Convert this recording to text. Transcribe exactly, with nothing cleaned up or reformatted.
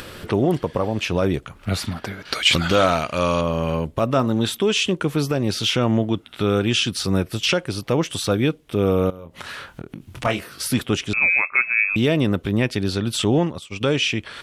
Это ООН по правам человека. Рассматривает, точно. Да. По данным источников, издания США могут решиться на этот шаг из-за того, что Совет, по их, с их точки зрения, влияние на принятие резолюции ООН, осуждающей